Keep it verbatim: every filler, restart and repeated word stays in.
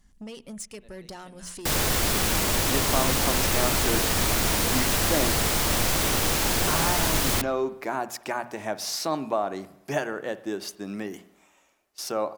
Mate and skipper down with fever. It finally comes down to, you think, I know God's got to have somebody better at this than me. So